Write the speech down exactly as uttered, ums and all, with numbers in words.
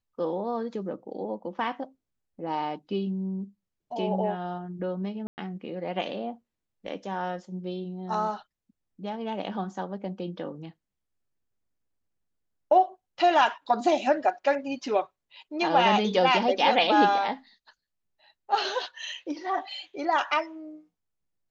của nói chung là của của Pháp á, là chuyên Ồ, chuyên ồ, ờ, đưa mấy cái món ăn kiểu rẻ rẻ để cho sinh viên, ờ, à, giá giá rẻ hơn so với căng tin trường nha. ô, thế là còn rẻ hơn cả căng tin trường. Nhưng Ờ căng mà tin ý trường chị là thấy cái chả việc rẻ thì mà chả. ý là ý là ăn